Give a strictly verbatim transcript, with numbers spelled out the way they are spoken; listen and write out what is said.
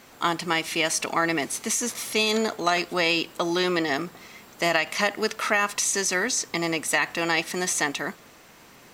onto my Fiesta ornaments. This is thin, lightweight aluminum that I cut with craft scissors and an X-Acto knife in the center.